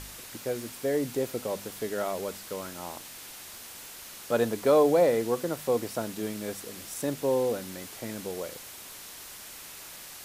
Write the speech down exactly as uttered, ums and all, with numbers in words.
because it's very difficult to figure out what's going on. But in the Go way, we're going to focus on doing this in a simple and maintainable way.